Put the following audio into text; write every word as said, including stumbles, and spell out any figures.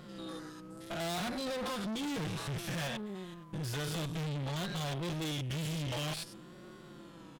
Uh, how do you know about me like that? Is that something you want? I really do lost